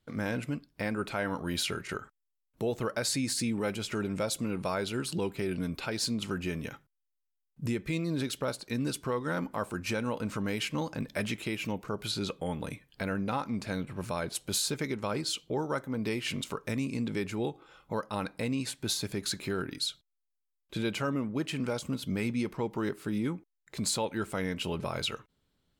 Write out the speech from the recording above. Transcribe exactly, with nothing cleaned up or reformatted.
management and retirement researcher. Both are S E C-registered investment advisors located in Tysons, Virginia. The opinions expressed in this program are for general informational and educational purposes only and are not intended to provide specific advice or recommendations for any individual or on any specific securities. To determine which investments may be appropriate for you, consult your financial advisor.